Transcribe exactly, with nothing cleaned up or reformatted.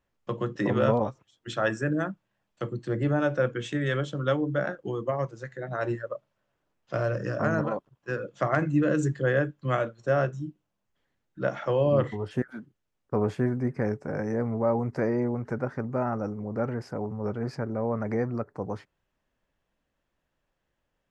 فكنت ايه بقى، الله. خلاص مش مش عايزينها. فكنت بجيب انا طباشير يا باشا ملون بقى، وبقعد اذاكر انا عليها بقى. فانا بقى الله. كنت فعندي بقى ذكريات مع البتاعه دي. لا حوار. طباشير. طباشير دي كانت ايام بقى، وانت ايه وانت داخل بقى على المدرس او المدرسة اللي هو انا جايب لك طباشير.